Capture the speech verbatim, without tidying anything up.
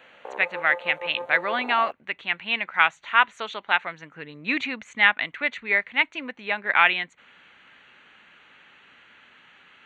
aspect of our campaign. By rolling out the campaign across top social platforms, including YouTube, Snap, and Twitch, we are connecting with the younger audience